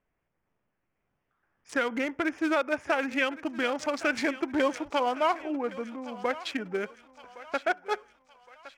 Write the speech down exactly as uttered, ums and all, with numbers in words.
Se alguém precisar da Sargento Benção, o Sargento Benção tá lá na rua, dando batida.